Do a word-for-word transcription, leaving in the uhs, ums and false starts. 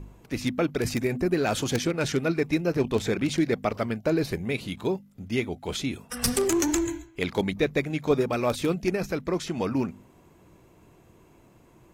Participa el presidente de la Asociación Nacional de Tiendas de Autoservicio y Departamentales en México, Diego Cosío. El Comité Técnico de Evaluación tiene hasta el próximo lunes